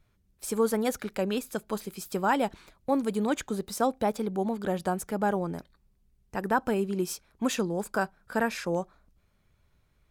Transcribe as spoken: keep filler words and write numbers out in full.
Всего за несколько месяцев после фестиваля он в одиночку записал пять альбомов гражданской обороны. Тогда появились «Мышеловка», «Хорошо»,